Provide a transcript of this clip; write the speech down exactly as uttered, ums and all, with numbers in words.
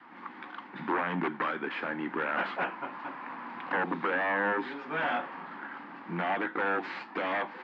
Blinded by the shiny brass. All the bells, nautical stuff.